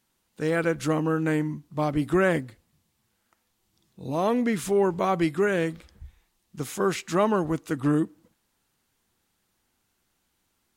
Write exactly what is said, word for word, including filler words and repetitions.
they had a drummer named Bobby Gregg. Long before Bobby Gregg, the first drummer with the group,